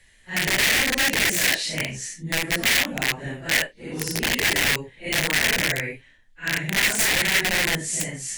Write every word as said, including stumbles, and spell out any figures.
I never looked at such things, never thought about them, but it was a week ago in the library. I must have had them since.